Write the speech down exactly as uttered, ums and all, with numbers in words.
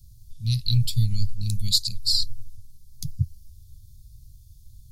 Net internal linguistics.